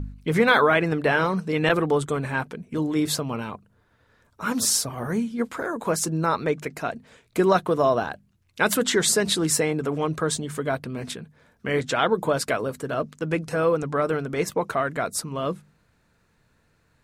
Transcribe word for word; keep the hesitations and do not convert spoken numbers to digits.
If you're not writing them down, the inevitable is going to happen. You'll leave someone out. I'm sorry, your prayer request did not make the cut. Good luck with all that. That's what you're essentially saying to the one person you forgot to mention. Mary's job request got lifted up. The big toe and the brother and the baseball card got some love.